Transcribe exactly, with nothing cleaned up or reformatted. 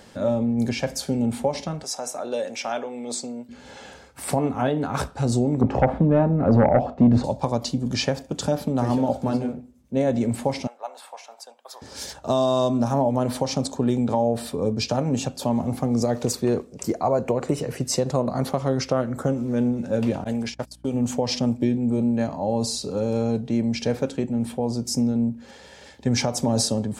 ähm, geschäftsführenden Vorstand. Das heißt, alle Entscheidungen müssen von allen acht Personen getroffen werden, also auch die das operative Geschäft betreffen. Da Welche haben wir auch meine, naja, die im Vorstand, Landesvorstand sind. So. Ähm, da haben wir auch meine Vorstandskollegen drauf äh, bestanden. Ich habe zwar am Anfang gesagt, dass wir die Arbeit deutlich effizienter und einfacher gestalten könnten, wenn äh, wir einen geschäftsführenden Vorstand bilden würden, der aus äh, dem stellvertretenden Vorsitzenden, dem Schatzmeister und dem